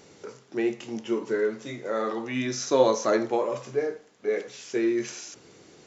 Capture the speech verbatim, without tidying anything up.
making jokes and everything uh we saw a signboard after that that says